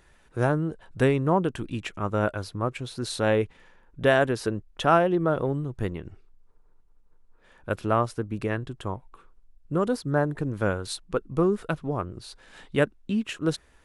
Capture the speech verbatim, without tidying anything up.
Then they nodded to each other as much as to say, "That is entirely my own opinion." At last they began to talk, not as men converse, but both at once, yet each listened